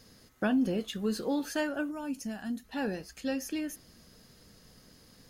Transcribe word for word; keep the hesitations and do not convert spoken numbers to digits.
Brundage was also a writer and poet closely associated